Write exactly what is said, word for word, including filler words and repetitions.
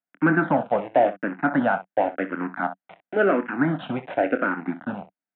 มันจะส่งผลต่อสัญชาตญาณความเป็นมนุษย์ครับเมื่อเราทำให้ชีวิตใครก็ตามดีขึ้น